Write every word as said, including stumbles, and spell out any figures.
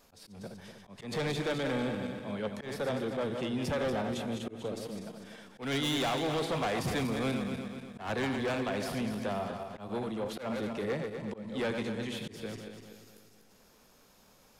맞습니다. 어, 괜찮으시다면은 어, 옆에 사람들과 이렇게 인사를 나누시면 좋을 것 같습니다. 오늘 이 야고보서 말씀은 나를 위한 말씀입니다 라고 우리 옆 사람들께 한번 이야기 좀 해주시겠어요?